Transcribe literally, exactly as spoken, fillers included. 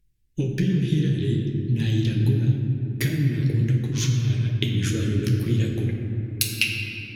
Omupiira omuhire nayiragura kandi nakunda kujwara ebijwaro birikwiragura.